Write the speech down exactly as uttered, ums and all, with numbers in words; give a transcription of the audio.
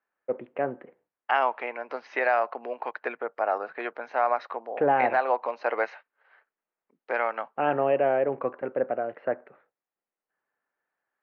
pero picante. Ah, ok, no, entonces sí era como un cóctel preparado. Es que yo pensaba más como en Claro. algo con cerveza, pero no. Ah, no, era, era un cóctel preparado, exacto.